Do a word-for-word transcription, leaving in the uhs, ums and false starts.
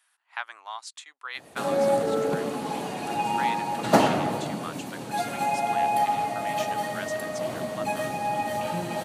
Having lost two brave fellows in his crew, he was afraid it would have been too much by pursuing his plan to get information of the residents of their bloodline.